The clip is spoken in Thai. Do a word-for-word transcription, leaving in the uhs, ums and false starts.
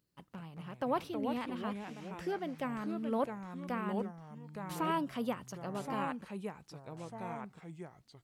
ไปนะคะแต่ว่าทีนี้นะคะเพื่อเป็นการลดการสร้างขยะจากอวกาศขยะจากอวกาศขยะจาก